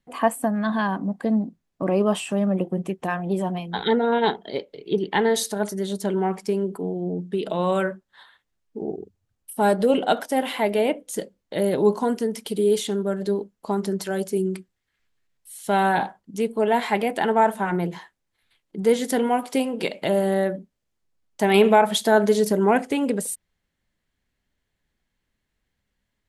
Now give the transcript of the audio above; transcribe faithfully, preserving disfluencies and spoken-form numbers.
حاسة انها ممكن قريبة شوية من اللي كنتي بتعمليه زمان؟ انا انا اشتغلت ديجيتال ماركتينج وبي ار و... فدول اكتر حاجات، وكونتنت كرييشن برضو كونتنت رايتنج. فدي كلها حاجات انا بعرف اعملها. ديجيتال ماركتينج آه، تمام، بعرف اشتغل ديجيتال ماركتينج بس